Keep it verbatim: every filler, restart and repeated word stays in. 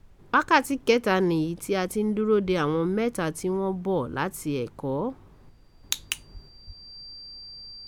Wákàtí kẹta nìyí tí a ti ń dúró de àwọn mẹ́ta tí wọ́n bọ̀ láti Èkó.